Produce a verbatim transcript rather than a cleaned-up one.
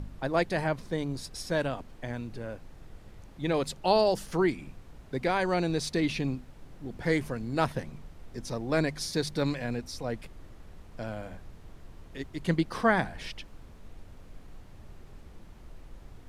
I like to have things set up, and, uh, you know, it's all free. The guy running this station will pay for nothing. It's a Linux system, and it's like, uh, it, it can be crashed.